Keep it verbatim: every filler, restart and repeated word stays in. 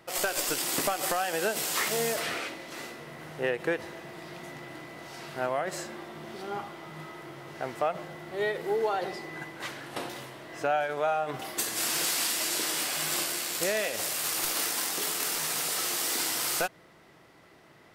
That's the front frame, is it? Yeah. Yeah, good. No worries. No. Having fun? Yeah, always. So, um, yeah.